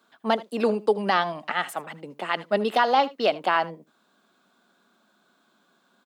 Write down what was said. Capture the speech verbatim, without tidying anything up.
มันอีลุงตุงนางอ่ะสัมพันธ์ถึงกันมันมีการแลกเปลี่ยนกัน